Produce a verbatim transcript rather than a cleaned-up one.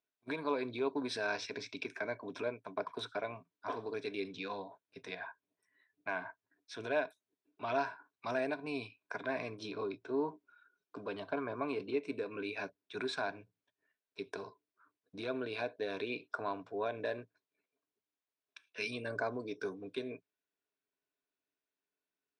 Mungkin kalau N-G-O aku bisa sharing sedikit karena kebetulan tempatku sekarang aku bekerja di N-G-O gitu ya. Nah, sebenarnya malah malah enak nih karena N-G-O itu kebanyakan memang ya dia tidak melihat jurusan gitu. Dia melihat dari kemampuan dan keinginan kamu gitu. Mungkin